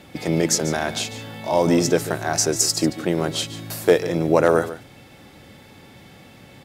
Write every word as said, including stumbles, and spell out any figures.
You can mix and match all these different assets to pretty much fit in whatever